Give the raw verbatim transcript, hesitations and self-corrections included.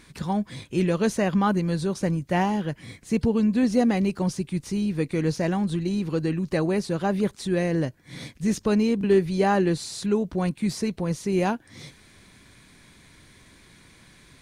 Macron et le resserrement des mesures sanitaires, c'est pour une deuxième année consécutive que le Salon du livre de l'Outaouais sera virtuel. Disponible via le slow point q c point c a,